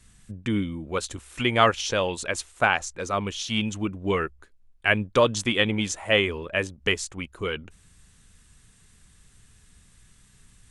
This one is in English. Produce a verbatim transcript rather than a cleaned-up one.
do was to fling our shells as fast as our machines would work and dodge the enemy's hail as best we could.